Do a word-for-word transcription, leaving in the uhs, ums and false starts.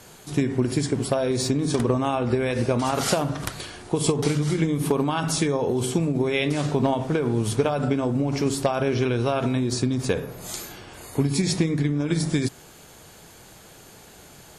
Policijske postaje Jesenice obravnavali devetega marca, ko so pridobili informacijo o sumu gojenja konoplje v zgradbi na območju stare železarne Jesenice. Policisti in kriminalisti